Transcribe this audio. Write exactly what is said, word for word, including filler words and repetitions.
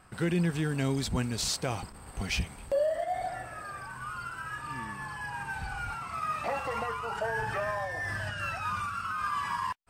A good interviewer knows when to stop pushing. Put the microphone down!